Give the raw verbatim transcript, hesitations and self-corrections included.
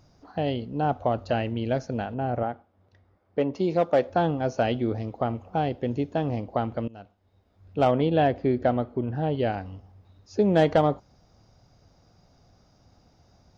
ให้น่าพอใจมีลักษณะน่ารักเป็นที่เข้าไปตั้งอาศัยอยู่แห่งความใคร่เป็นที่ตั้งแห่งความกำหนัดเหล่านี้แลคือกามคุณห้าอย่างซึ่งในกาม